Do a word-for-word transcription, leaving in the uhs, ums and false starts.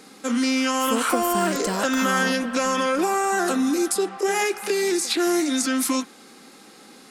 Me on a high, and I ain't gonna lie, I need to break these chains and forget.